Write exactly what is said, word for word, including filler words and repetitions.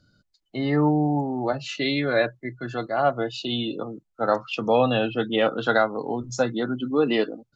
Eu achei, a época que eu jogava, eu achei, eu jogava futebol, né? Eu joguei, eu jogava ou de zagueiro ou de goleiro, né?